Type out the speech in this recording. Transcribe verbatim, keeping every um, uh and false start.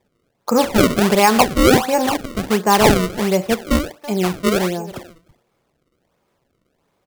Cruces entre ambas poblaciones resultaron en defectos en los híbridos.